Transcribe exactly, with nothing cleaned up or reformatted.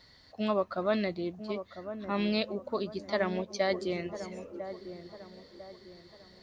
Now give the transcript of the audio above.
kunywa bakaba banarebye hamwe uko igitaramo cyagenze.